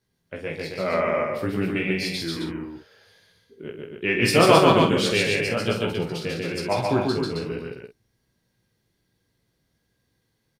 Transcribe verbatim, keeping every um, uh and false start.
I think, uh, for human beings to, it, it's not awkward to understand, it's not difficult to understand, but it's awkward to live with it.